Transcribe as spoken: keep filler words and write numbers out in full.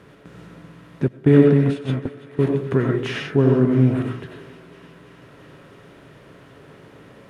The buildings and footbridge were removed.